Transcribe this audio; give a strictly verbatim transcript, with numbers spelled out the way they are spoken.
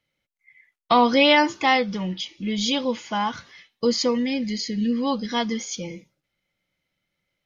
On réinstalle donc le gyrophare au sommet de ce nouveau gratte-ciel.